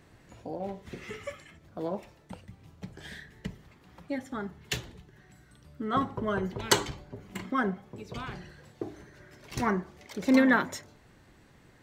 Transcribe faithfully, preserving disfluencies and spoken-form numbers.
Hello? Hello? Yes, one. No, one. One. One. He's one. One. He's Can one. you not?